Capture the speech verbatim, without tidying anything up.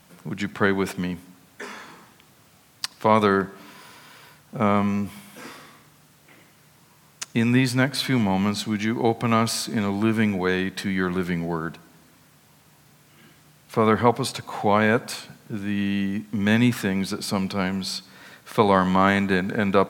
Would you pray with me? Father, um, in these next few moments, would you open us in a living way to your living word? Father, help us to quiet the many things that sometimes fill our mind and end up